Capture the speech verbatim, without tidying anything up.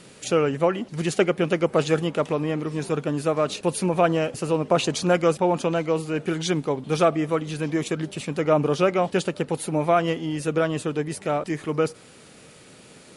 przy Alei Woli. dwudziestego piątego października planujemy również zorganizować podsumowanie sezonu pasiecznego połączonego z pielgrzymką do Żabiej Woli, gdzie znajduje się Relikwie Świętego Ambrożego. Też takie podsumowanie i zebranie środowiska tych lubelskich